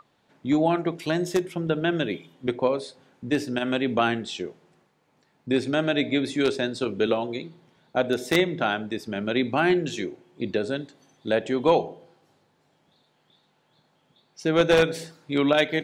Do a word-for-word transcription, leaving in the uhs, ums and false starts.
You want to cleanse it from the memory because this memory binds you. This memory gives you a sense of belonging. At the same time, this memory binds you, it doesn't let you go. So whether you like it